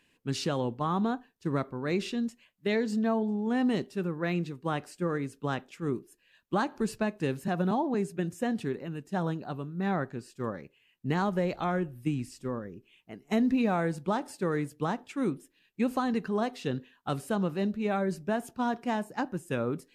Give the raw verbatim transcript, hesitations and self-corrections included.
Michelle Obama to reparations, there's no limit to the range of Black stories, Black truths. Black perspectives haven't always been centered in the telling of America's story. Now they are the story. In N P R's Black Stories, Black Truths, you'll find a collection of some of N P R's best podcast episodes